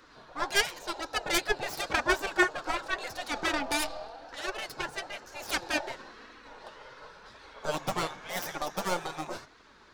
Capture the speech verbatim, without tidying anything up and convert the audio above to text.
Okay. So మొత్తం breakup list, proposal card, conference list చెప్పారంటే average percentage తీసి చెప్తాను నేను. వద్దు మ్యామ్ ప్లీజ్, ఇక్కడ వద్దు మ్యామ్.